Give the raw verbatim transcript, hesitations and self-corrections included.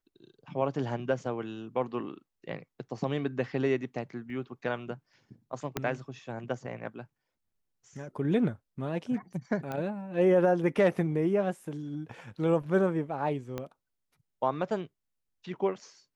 حوارات الهندسه وبرضه يعني التصاميم الداخليه دي بتاعت البيوت والكلام ده. اصلا كنت عايز مم. اخش في هندسه يعني قبلها. لا، كلنا ما اكيد. آه، هي ده اللي كانت النية، بس ال- اللي ربنا بيبقى عايزه بقى. وعامه في كورس